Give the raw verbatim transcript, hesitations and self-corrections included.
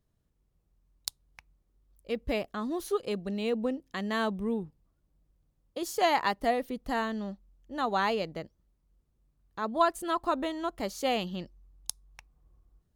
Epɛ ahosu ebunebun anaa blue. Ehyɛɛ atar fitaa no na wayɛ dan. Aboɔtsena kɔben no kɛhyɛɛ hen.